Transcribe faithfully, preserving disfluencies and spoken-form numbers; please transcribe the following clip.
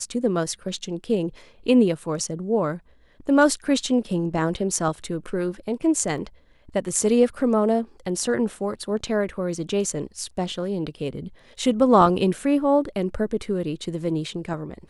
to the Most Christian King in the aforesaid war, the Most Christian King bound himself to approve and consent that the city of Cremona and certain forts or territories adjacent, specially indicated, should belong in freehold and perpetuity to the Venetian government.